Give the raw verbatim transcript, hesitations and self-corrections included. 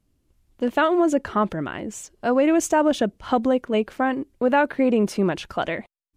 The fountain was a compromise, a way to establish a public lakefront without creating too much clutter.